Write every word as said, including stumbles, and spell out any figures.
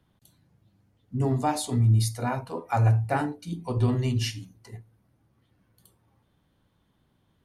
Non va somministrato a lattanti o donne incinte.